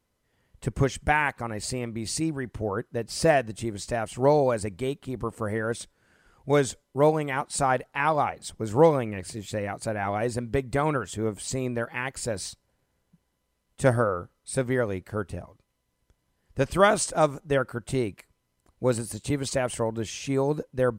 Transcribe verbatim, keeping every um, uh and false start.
to push back on a C N B C report that said the Chief of Staff's role as a gatekeeper for Harris was rolling outside allies, was rolling, I should say, outside allies and big donors who have seen their access to her severely curtailed. The thrust of their critique was it's the Chief of Staff's role to shield their